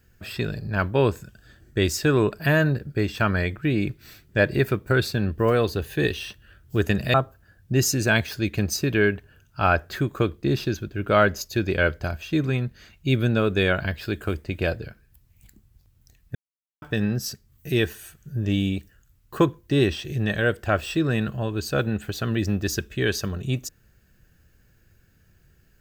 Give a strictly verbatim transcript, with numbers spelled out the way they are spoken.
Shilin. Now both Beis Hillel and Beis Shammai agree that if a person broils a fish with an egg, this is actually considered uh, two cooked dishes with regards to the Erev Tafshilin, even though they are actually cooked together. What happens if the cooked dish in the Erev Tafshilin all of a sudden, for some reason, disappears? Someone eats